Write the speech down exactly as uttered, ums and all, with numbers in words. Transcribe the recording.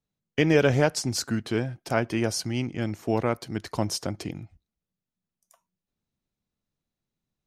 In ihrer Herzensgüte teilte Jasmin ihren Vorrat mit Konstantin.